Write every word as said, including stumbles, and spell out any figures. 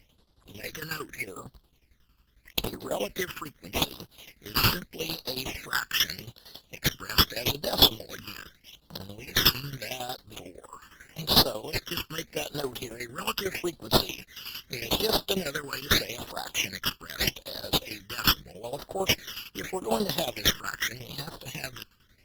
make a note here, a relative frequency is simply a fraction expressed as a decimal again. And we've seen that before. And so let's just make that note here. A relative frequency is just another way to say a fraction expressed as a decimal. Well, of course, if we're going to have this fraction, we have to have